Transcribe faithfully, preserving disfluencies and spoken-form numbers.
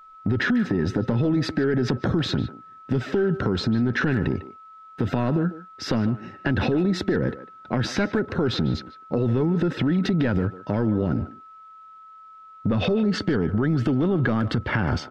The truth is that the Holy Spirit is a person, the third person in the Trinity. The Father, Son, and Holy Spirit are separate persons, although the three together are one. The Holy Spirit brings the will of God to pass